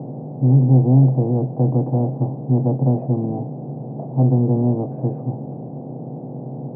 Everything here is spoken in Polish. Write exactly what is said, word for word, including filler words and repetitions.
Nigdy więcej od tego czasu nie zaprosił mnie, abym do niego przyszła.